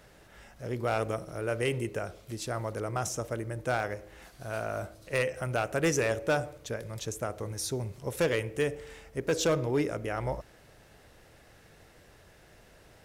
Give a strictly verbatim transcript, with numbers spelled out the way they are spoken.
riguardo alla vendita, diciamo, della massa fallimentare eh, è andata deserta, cioè non c'è stato nessun offerente, e perciò noi abbiamo